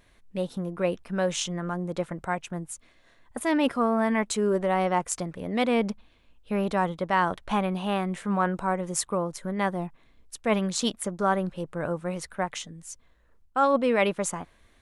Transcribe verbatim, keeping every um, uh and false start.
making a great commotion among the different parchments. A semicolon or two that I have accidentally omitted. Here he darted about, pen in hand, from one part of the scroll to another, spreading sheets of blotting paper over his corrections. All will be ready for sign.